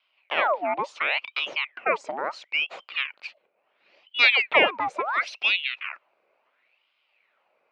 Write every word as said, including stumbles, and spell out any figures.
Now here to serve as your personal space couch. You're the purpose of your stay, you know.